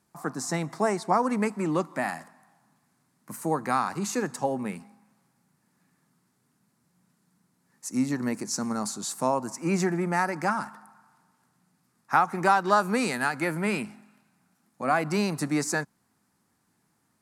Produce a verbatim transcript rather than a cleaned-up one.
offer at the same place. Why would he make me look bad before God? He should have told me. It's easier to make it someone else's fault. It's easier to be mad at God. How can God love me and not give me what I deem to be essential?